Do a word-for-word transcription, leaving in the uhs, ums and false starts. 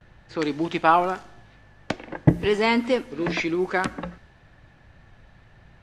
Buti Paola. Presente. Rusci Luca.